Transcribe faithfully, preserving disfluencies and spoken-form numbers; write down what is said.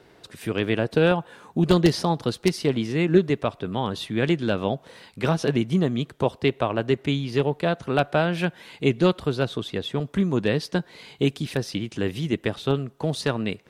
Ce qui fut révélateur, où dans des centres spécialisés, le département a su aller de l'avant grâce à des dynamiques portées par l'A D P I zéro quatre, la Page et d'autres associations plus modestes et qui facilitent la vie des personnes concernées.